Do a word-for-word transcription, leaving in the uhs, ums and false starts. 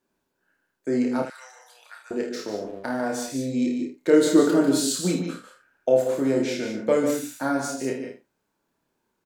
the allegorical and the literal, as he goes through a kind of sweep of creation, both as it